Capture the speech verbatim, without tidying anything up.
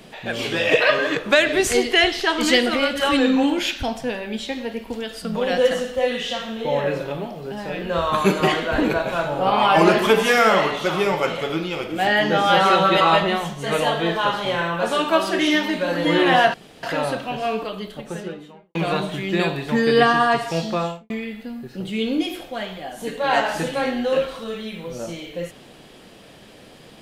Balbutie-t-elle charmée? J'aimerais être une mouche quand euh, Michel va découvrir ce mot-là. Bondaise-t-elle charmée? Bon, on laisse vraiment? Vous êtes euh... sérieux? Non, non, il va, il va pas. Bon, on, on le prévient, on le prévient, on va le prévenir. Mais non, ça servira à rien. Ça servira à rien. On va encore se l'énerver pour rien. Après, on se prendra encore des trucs. Nous insulter en disant qu'il y a des choses qui ne se font pas. D'une effroyable. C'est pas notre livre, c'est.